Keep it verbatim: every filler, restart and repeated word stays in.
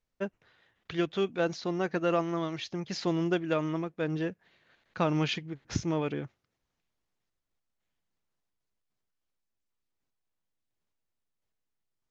Pilotu ben sonuna kadar anlamamıştım ki sonunda bile anlamak bence karmaşık bir kısma varıyor.